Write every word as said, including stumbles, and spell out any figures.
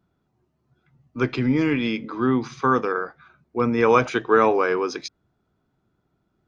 The community grew further when the electric railway was extended.